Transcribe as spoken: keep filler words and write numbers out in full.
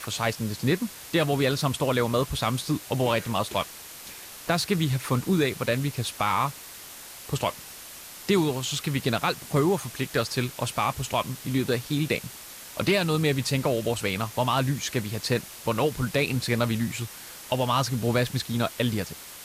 fra seksten til nitten, der hvor vi alle sammen står og laver mad på samme tid, og bruger rigtig meget strøm. Der skal vi have fundet ud af, hvordan vi kan spare på strøm. Derudover så skal vi generelt prøve at forpligte os til at spare på strømmen i løbet af hele dagen. Og det er noget med, at vi tænker over vores vaner. Hvor meget lys skal vi have tændt? Hvornår på dagen tænder vi lyset? Og hvor meget skal vi bruge vaskemaskiner? Alle de her ting.